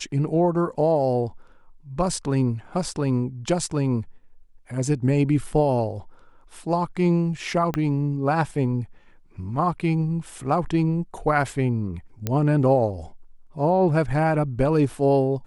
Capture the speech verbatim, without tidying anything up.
in order all, bustling, hustling, justling, as it may befall, flocking, shouting, laughing, mocking, flouting, quaffing, one and all. All have had a bellyful,